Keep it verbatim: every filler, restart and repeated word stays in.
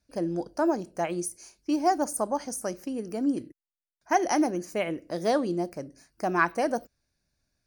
كالمؤتمر التعيس في هذا الصباح الصيفي الجميل. هل أنا بالفعل غاوي نكد كما اعتادت